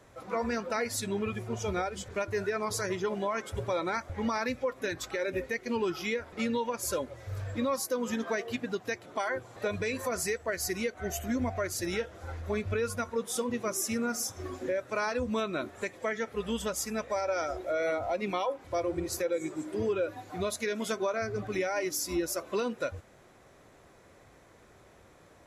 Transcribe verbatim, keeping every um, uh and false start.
para aumentar esse número de funcionários para atender a nossa região norte do Paraná, numa área importante, que é a área de tecnologia e inovação. E nós estamos indo com a equipe do Tecpar também fazer parceria, construir uma parceria com empresas na produção de vacinas é, para a área humana. O Tecpar já produz vacina para é, animal, para o Ministério da Agricultura, e nós queremos agora ampliar esse, essa planta